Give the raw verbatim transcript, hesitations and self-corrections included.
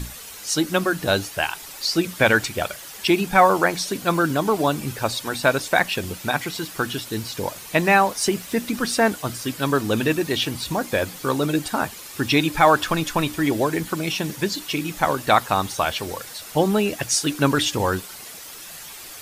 Sleep Number does that. Sleep better together. J D Power ranks Sleep Number number one in customer satisfaction with mattresses purchased in-store. And now, save fifty percent on Sleep Number Limited Edition Smart Bed for a limited time. For J D Power twenty twenty-three award information, visit j d power dot com slash awards. Only at Sleep Number stores.